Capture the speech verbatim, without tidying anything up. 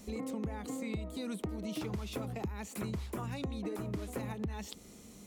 لیتون رقصید یه روز بودی شما شاخه اصلی آهنگ میدادیم واسه هر نسل